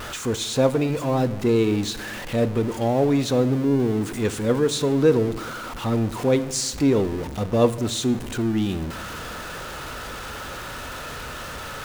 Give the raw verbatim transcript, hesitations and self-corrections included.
for seventy odd days, had been always on the move, if ever so little, hung quite still above the soup tureen.